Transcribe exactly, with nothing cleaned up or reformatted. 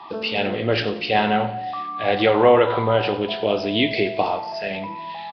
the piano, immature piano, at the Aurora commercial, which was a U K box thing.